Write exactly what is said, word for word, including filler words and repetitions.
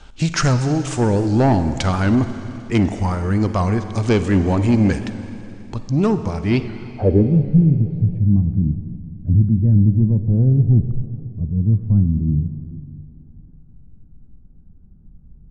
He traveled for a long time, inquiring about it of everyone he met, but nobody had ever heard of such a mountain, and he began to give up all hope of ever finding it.